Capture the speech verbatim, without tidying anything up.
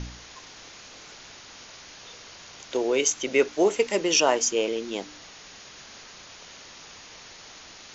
То есть тебе пофиг, обижаюсь я или нет?